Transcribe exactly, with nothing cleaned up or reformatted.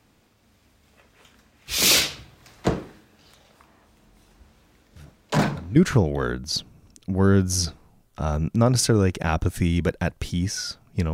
Neutral words. Words, um, not necessarily like apathy, but at peace. You know,